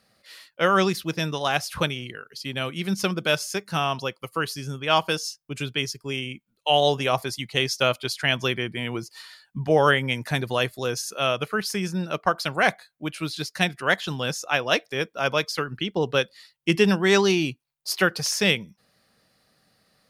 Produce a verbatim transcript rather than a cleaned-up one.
or at least within the last twenty years. You know, even some of the best sitcoms, like the first season of The Office, which was basically all the Office U K stuff just translated, and it was boring and kind of lifeless. Uh, the first season of Parks and Rec, which was just kind of directionless. I liked it. I liked certain people, but it didn't really start to sing.